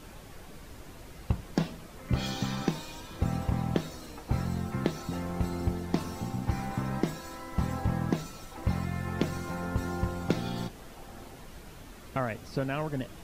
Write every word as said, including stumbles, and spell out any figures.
Alright, so now we're going to